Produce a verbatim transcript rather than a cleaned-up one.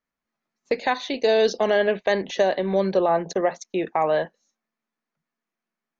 Takashi goes on an adventure in Wonderland to rescue Alice.